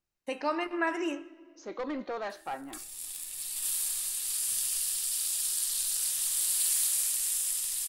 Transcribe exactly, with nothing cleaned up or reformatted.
¿Se come en Madrid? Se come en toda España.